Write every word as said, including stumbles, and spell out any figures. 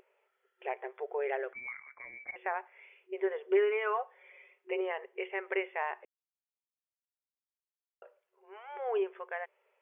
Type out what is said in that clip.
Claro, tampoco era lo que pensaba. Y entonces B B D O tenían esa empresa muy enfocada